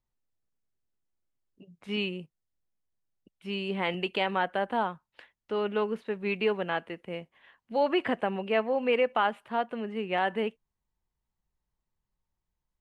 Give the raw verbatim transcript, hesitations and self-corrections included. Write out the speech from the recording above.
जी। जी handy cam आता था, तो लोग उस पे वीडियो बनाते थे। वो भी खत्म हो गया, वो मेरे पास था तो मुझे याद है